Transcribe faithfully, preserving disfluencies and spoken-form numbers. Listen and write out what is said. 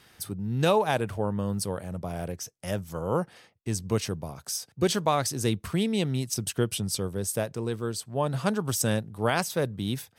with no added hormones or antibiotics ever is ButcherBox. ButcherBox is a premium meat subscription service that delivers one hundred percent grass-fed beef,